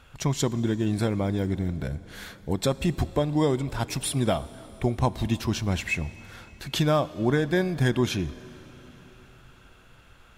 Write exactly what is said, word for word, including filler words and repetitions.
청취자분들에게 인사를 많이 하게 되는데 어차피 북반구가 요즘 다 춥습니다. 동파 부디 조심하십시오. 특히나 오래된 대도시